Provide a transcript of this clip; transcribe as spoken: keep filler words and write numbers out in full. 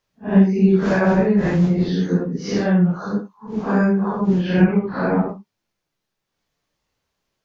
agirwa abaringanirijwe gukiranuka k'ubwami ko mu ijuru ari ubwabo.